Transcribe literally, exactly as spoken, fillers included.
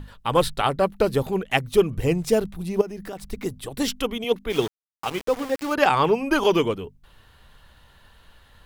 আমার স্টার্টআপটা যখন একজন ভেঞ্চার পুঁজিবাদীর কাছ থেকে যথেষ্ট বিনিয়োগ পেল, আমি তখন একেবারে আনন্দে গদগদ।